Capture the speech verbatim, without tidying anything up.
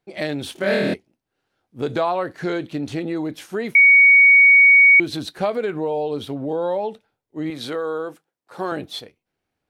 and spending, the dollar could continue its free lose its coveted role as the world reserve currency.